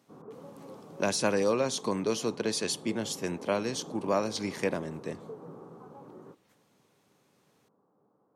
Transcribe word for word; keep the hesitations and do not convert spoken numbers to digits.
Las areolas con dos o tres espinas centrales curvadas ligeramente.